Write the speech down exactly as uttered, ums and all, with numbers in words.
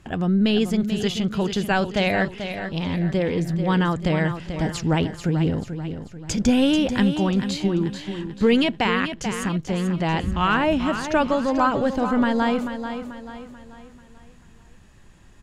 of amazing, amazing physician coaches, coaches out there, out there and there is and one, out there, one out there that's right, that's for, right you. for you. Today, Today I'm going I'm to going to bring it back, bring it back to something, something that I have struggled, I have struggled a lot with over my life. My life.